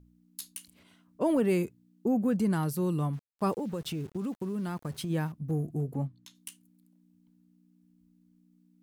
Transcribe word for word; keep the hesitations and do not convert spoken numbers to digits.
O nwere ugwu dị n'azụ ụlọ m. Kwa ụbọchị urukwuru na-akwachi ya bụ ugwu.